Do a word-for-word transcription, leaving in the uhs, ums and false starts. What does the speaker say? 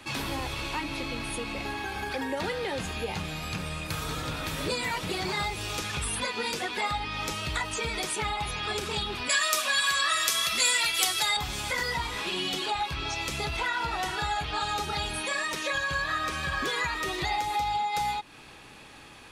that I'm keeping secret, and no one knows it yet. Miraculous, snuggling the bed, up to the test, we think no more. Miraculous, the light, the end, the power of love always so strong. Miraculous.